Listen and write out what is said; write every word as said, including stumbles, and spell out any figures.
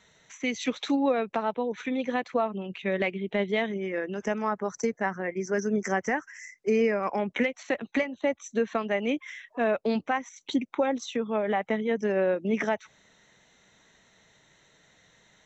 C'est surtout, heu, par rapport aux flux migratoires. Donc, heu, la grippe aviaire est, heu, notamment apportée par, heu, les oiseaux migrateurs et heu, en pleine fê pleine fête de fin d'année, heu, on passe pile poil sur, heu, la période, heu, migratoire.